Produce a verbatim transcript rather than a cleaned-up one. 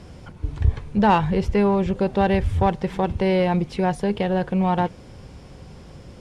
Da, este o jucătoare foarte, foarte ambițioasă, chiar dacă nu arată